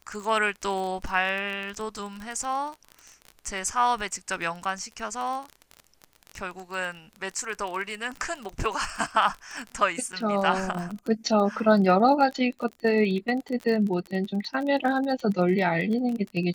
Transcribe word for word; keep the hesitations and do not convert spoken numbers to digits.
그거를 또 발돋움해서 제 사업에 직접 연관시켜서 결국은 매출을 더 올리는 큰 목표가 더 있습니다. 그쵸. 그쵸. 그런 여러 가지 것들, 이벤트든 뭐든 좀 참여를 하면서 널리 알리는 게 되게